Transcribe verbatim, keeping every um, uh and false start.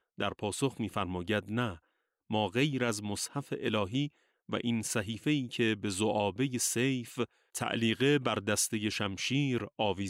در پاسخ می‌فرماید نه، ما غیر از مصحف الهی و این صحیفه‌ای که به ذؤابه سیف تعلیقه بر دسته شمشیر آویزان